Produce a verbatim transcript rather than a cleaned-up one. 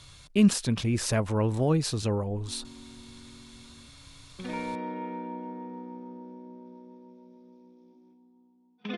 Instantly, several voices arose.